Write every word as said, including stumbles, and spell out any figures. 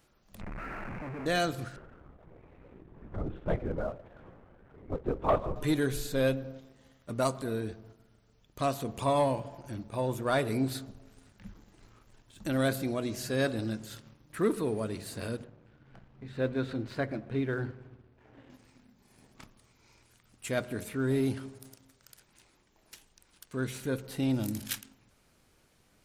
Yes. I was thinking about what the Apostle Peter said about the Apostle Paul and Paul's writings. It's interesting what he said, and it's truthful what he said. He said this in Second Peter chapter three, verse fifteen and